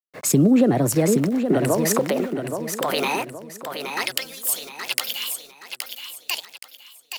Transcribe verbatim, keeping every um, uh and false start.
si můžeme rozdělit, si můžeme do dvou skupin. Povinné, povinné a doplňující.